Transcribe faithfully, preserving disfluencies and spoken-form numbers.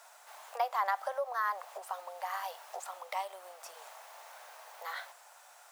ในฐานะเพื่อนร่วมงานกูฟังมึงได้กูฟังมึงได้เลยจริงๆนะ